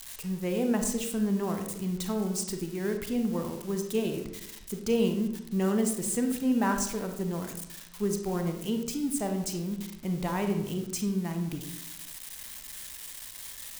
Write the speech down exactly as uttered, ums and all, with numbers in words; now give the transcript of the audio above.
convey a message from the north in tones to the European world was Gade, the Dane known as the Symphony Master of the North, who was born in eighteen seventeen and died in eighteen ninety.